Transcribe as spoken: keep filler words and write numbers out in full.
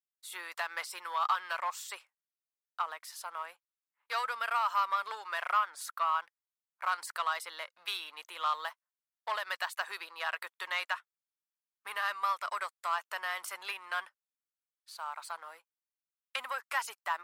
Syytämme sinua, Anna Rossi, Alex sanoi. Joudumme raahaamaan luumme Ranskaan, ranskalaiselle viinitilalle. Olemme tästä hyvin järkyttyneitä. Minä en malta odottaa, että näen sen linnan, Saara sanoi. En voi käsittää,